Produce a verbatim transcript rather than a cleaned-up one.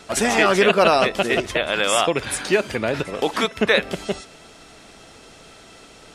せんえんあげるからってあれはそれ付き合ってないだろ送って